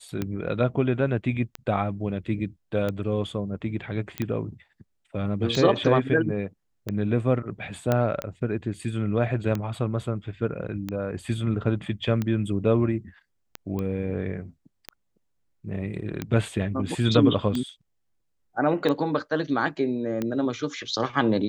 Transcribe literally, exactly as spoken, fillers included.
بس بيبقى ده كل ده نتيجة تعب ونتيجة دراسة ونتيجة حاجات كتير قوي. فأنا بشا- بالظبط، ما شايف ده. إن إن الليفر بحسها فرقة السيزون الواحد، زي ما حصل مثلا في فرقة ال- السيزون اللي خدت فيه تشامبيونز ودوري و يعني بس يعني السيزون بص، ده بالأخص. انا ممكن اكون بختلف معاك ان ان انا ما اشوفش بصراحه ان